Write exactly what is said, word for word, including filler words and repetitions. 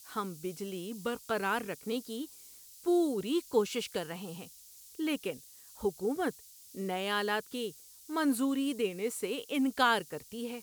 ہم بجلی برقرار رکھنے کی پوری کوشش کر رہے ہیں لیکن حکومت نئے آلات کی منظوری دینے سے انکار کرتی ہے۔